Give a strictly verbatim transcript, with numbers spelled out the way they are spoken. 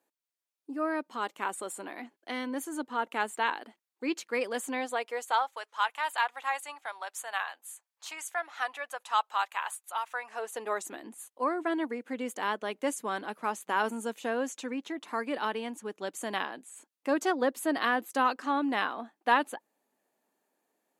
You're a podcast listener, and this is a podcast ad. Reach great listeners like yourself with podcast advertising from Libsyn Ads. Choose from hundreds of top podcasts offering host endorsements, or run a reproduced ad like this one across thousands of shows to reach your target audience with Libsyn Ads. Go to libsyn ads dot com now. That's